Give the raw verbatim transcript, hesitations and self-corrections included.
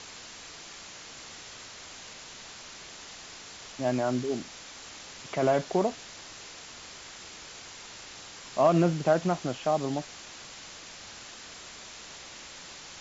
يعني عندهم كلاعب كوره. اه الناس بتاعتنا احنا الشعب المصري.